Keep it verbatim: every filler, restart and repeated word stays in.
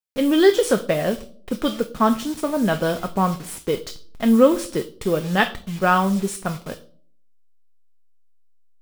In religious affairs, to put the conscience of another upon the spit and roast it to a nut brown discomfort.